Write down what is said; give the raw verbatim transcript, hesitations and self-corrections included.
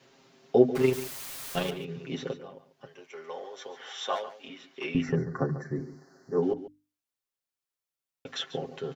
Opium mining is allowed under the laws of Southeast Asian country. The world exporter